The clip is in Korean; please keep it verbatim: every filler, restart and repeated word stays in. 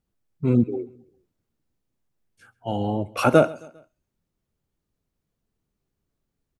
음. 어 바다